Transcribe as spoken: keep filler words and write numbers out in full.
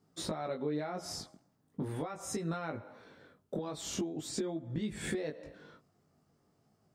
Saara, Goiás, vacinar com a su, o seu Bifet